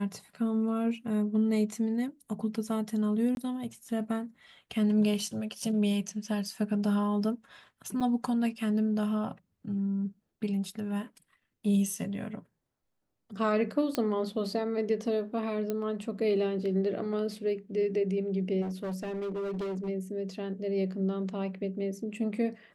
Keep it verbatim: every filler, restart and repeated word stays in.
sertifikam var. Ee, Bunun eğitimini okulda zaten alıyoruz ama ekstra ben kendimi geliştirmek için bir eğitim sertifika daha aldım. Aslında bu konuda kendimi daha ım, bilinçli ve iyi hissediyorum. Harika o zaman. Sosyal medya tarafı her zaman çok eğlencelidir ama sürekli dediğim gibi sosyal medyada gezmelisin ve trendleri yakından takip etmelisin. Çünkü